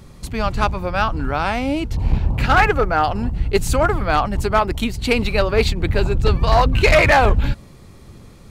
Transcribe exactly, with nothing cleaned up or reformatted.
Be on top of a mountain, right? Kind of a mountain. It's sort of a mountain. It's a mountain that keeps changing elevation because it's a volcano.